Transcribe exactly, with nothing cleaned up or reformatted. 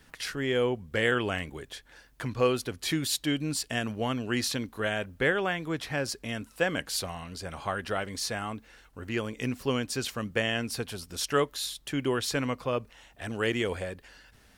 trio Bear Language. Composed of two students and one recent grad, Bear Language has anthemic songs and a hard-driving sound, revealing influences from bands such as The Strokes, Two Door Cinema Club, and Radiohead.